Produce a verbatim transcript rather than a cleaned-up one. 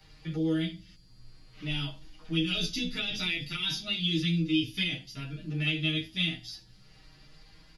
boring. Now, with those two cuts, I am constantly using the F I M S, the magnetic F I M S.